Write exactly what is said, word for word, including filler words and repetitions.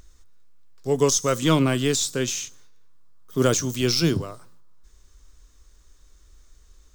Błogosławiona jesteś, któraś uwierzyła.